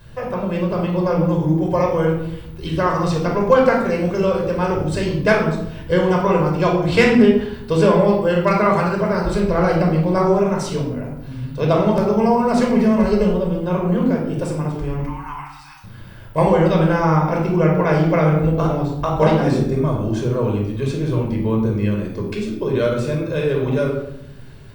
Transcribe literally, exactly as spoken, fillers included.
Estamos viendo también con algunos grupos para poder ir trabajando ciertas propuestas. Creemos que lo, el tema de los buses internos es una problemática urgente. Entonces vamos a ver para trabajar en el departamento central ahí también con la gobernación, ¿verdad? Entonces estamos contando con la gobernación, porque ya tenemos también una reunión que esta semana subieron. Vamos a verlo también a articular por ahí para ver cómo podemos ah, aportar ese tema buses, Raúl. Yo sé que son un tipo entendido en esto. ¿Qué se podría recién eh, voy a